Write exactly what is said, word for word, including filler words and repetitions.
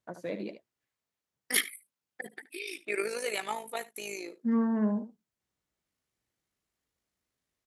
la serie. Yo creo que eso sería más un fastidio. No.